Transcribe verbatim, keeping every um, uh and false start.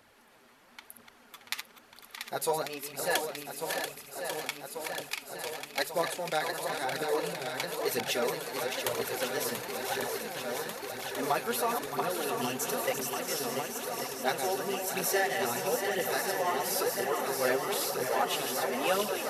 That's all that needs to be said. That's all that needs to be said. That's all that needs to be said. Xbox One back compatibility is a joke. Is a joke. Is a listen. And Microsoft really needs to fix this. That's all that needs to be said. And I hope that if Xbox or whatever's watching this video